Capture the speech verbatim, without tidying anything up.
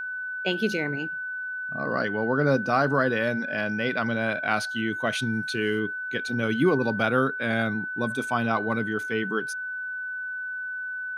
Thank you, Jeremy. All right. Well, we're going to dive right in. And Nate, I'm going to ask you a question to get to know you a little better and love to find out one of your favorites.